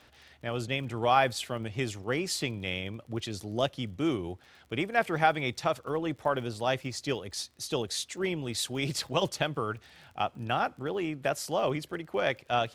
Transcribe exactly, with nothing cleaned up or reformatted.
Now, his name derives from his racing name, which is Lucky Boo. But even after having a tough early part of his life, he's still ex still extremely sweet, well-tempered, uh, not really that slow. He's pretty quick. Uh,